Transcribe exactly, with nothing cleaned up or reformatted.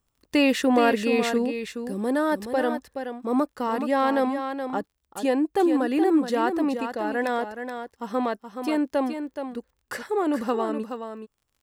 तेषु मार्गेषु गमनात् परं मम कार्यानम् अत्यन्तं मलिनं जातम् इति कारणात् अहम् अत्यन्तं दुःखम् अनुभवामि।